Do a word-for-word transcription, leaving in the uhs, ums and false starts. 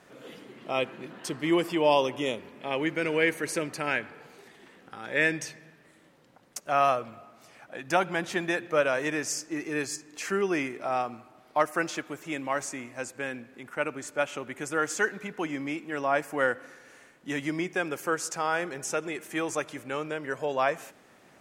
uh, to be with you all again. Uh, we've been away for some time. Uh, and um, Doug mentioned it, but uh, it is it is truly, um, our friendship with he and Marcy has been incredibly special, because there are certain people you meet in your life where you know, you meet them the first time and suddenly it feels like you've known them your whole life.